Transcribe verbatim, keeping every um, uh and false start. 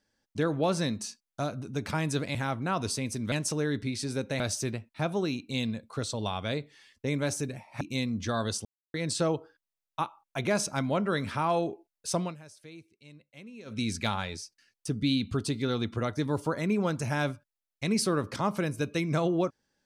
there wasn't uh, the, the kinds of have now. The Saints ancillary pieces that they invested heavily in Chris Olave. They invested in Jarvis Landry. And so I, I guess I'm wondering how someone has faith in any of these guys to be particularly productive, or for anyone to have any sort of confidence that they know what